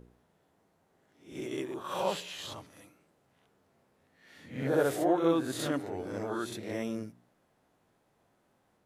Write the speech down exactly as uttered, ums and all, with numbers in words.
It will cost you something. You've got to forego the temporal in order to gain